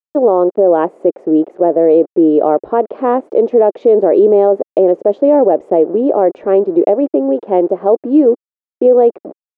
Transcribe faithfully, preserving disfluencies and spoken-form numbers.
along for the last six weeks, whether it be our podcast introductions, our emails, and especially our website. We are trying to do everything we can to help you feel like